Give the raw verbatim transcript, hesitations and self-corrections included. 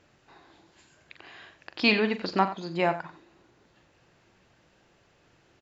какие люди по знаку зодиака